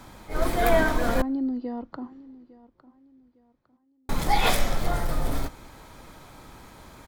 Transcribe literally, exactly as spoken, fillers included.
Ранену ярко.